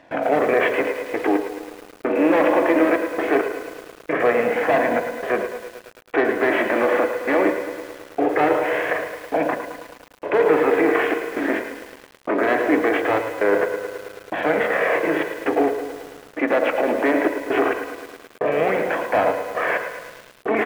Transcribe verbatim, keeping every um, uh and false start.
Por nós continuaremos a ser necessário ter deixe da nossa região e voltar com todas as infraestruturas, progresso e bem-estar das nações e com entidades competentes muito tarde. Por isso,